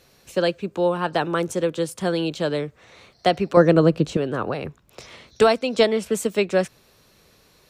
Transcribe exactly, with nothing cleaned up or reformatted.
I feel like people have that mindset of just telling each other that people are going to look at you in that way. Do I think gender-specific dress